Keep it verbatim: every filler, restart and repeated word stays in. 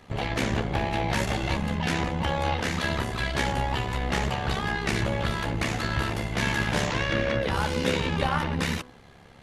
Got me, got me.